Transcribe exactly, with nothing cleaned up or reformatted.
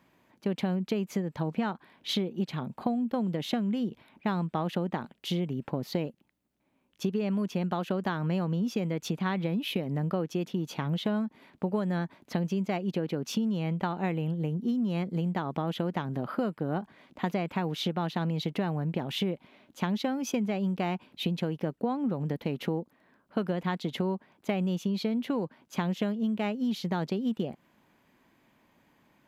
就称这次的投票是一场空洞的胜利，让保守党支离破碎。即便目前保守党没有明显的其他人选能够接替强生，不过呢，曾经在一九九七年到二零零一年领导保守党的赫格，他在《泰晤士报》上面是撰文表示，强生现在应该寻求一个光荣的退出。赫格他指出，在内心深处，强生应该意识到这一点。